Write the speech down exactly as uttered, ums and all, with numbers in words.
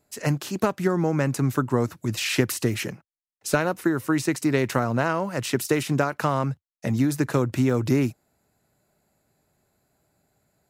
and keep up your momentum for growth with ShipStation. Sign up for your free sixty-day trial now at ship station dot com and use the code P O D.